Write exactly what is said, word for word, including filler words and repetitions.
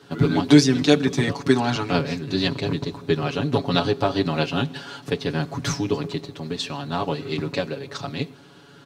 Un peu le moins deuxième tôt. câble était coupé dans la jungle. Ah ouais, le deuxième câble était coupé dans la jungle, donc on a réparé dans la jungle. En fait, il y avait un coup de foudre qui était tombé sur un arbre et, et le câble avait cramé.